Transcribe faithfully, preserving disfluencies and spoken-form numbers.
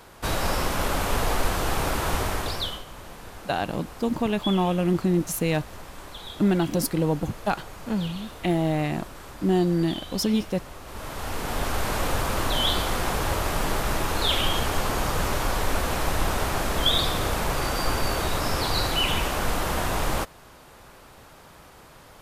Där, och de kollade journaler och de kunde inte se att, men att den skulle vara borta. Mm. Eh, men, och så gick det